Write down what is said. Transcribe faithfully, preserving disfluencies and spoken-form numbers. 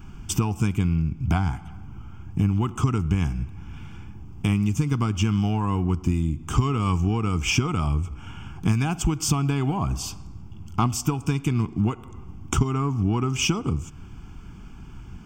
still thinking back and what could have been. And you think about Jim Mora with the could have, would have, should have, and that's what Sunday was. I'm still thinking what could have, would have, should have.